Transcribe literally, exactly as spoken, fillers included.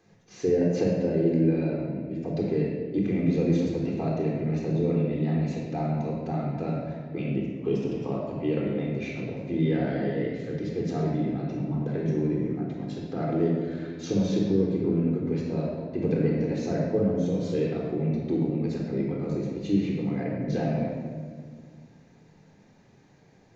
se accetta il, il fatto che i primi episodi sono stati fatti, le prime stagioni, negli anni settanta ottanta, quindi questo ti fa capire ovviamente scenografia e effetti speciali, devi un attimo mandare giù, devi un attimo accettarli. Sono sicuro che comunque questa ti potrebbe interessare, poi non so se appunto tu comunque cercavi qualcosa di specifico, magari un genere.